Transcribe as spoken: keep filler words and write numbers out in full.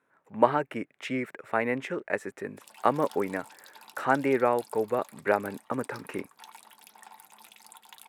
ꯃꯍꯥꯛꯀꯤ chief financial assistant ꯑꯃ ꯑꯣꯏꯅ ꯈꯥꯟꯗꯦ ꯔꯥꯎ ꯀꯧꯕ ꯕ꯭ꯔꯥꯍꯃꯟ ꯑꯃ ꯊꯝꯈꯤ꯫